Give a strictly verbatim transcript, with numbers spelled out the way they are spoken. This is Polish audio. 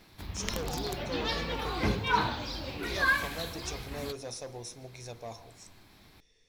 Komety ciągnęły za sobą smugi zapachów.